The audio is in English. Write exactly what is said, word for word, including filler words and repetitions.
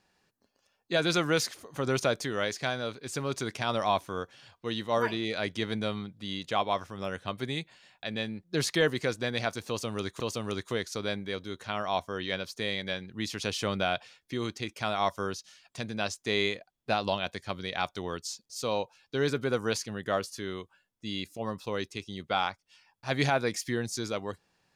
Yeah, there's a risk f- for their side too, right? It's kind of it's similar to the counter offer where you've Right. already uh, given them the job offer from another company, and then they're scared because then they have to fill some really fill some really quick. So then they'll do a counter offer. You end up staying, and then research has shown that people who take counter offers tend to not stay that long at the company afterwards. So there is a bit of risk in regards to the former employee taking you back. Have you had the experiences that work?